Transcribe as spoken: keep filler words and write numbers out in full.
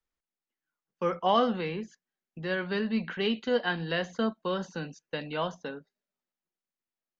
For always there will be greater and lesser persons than yourself.